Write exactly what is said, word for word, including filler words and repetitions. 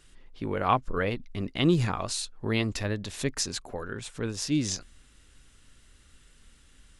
He would operate in any house where he intended to fix his quarters for the season.